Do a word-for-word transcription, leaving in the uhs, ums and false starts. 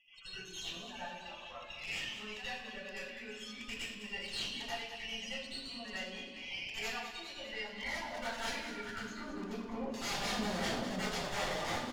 Et alors, pour cette dernière, on va parler de l'expression de l'écho.